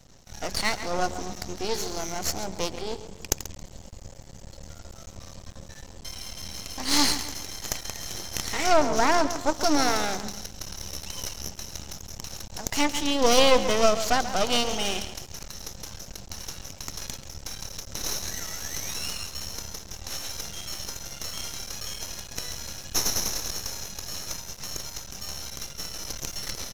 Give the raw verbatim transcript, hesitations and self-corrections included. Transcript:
I can't go up from computers, I'm not a biggie. Kind of loud Pokemon. I'll capture you later, Billo. Stop bugging me.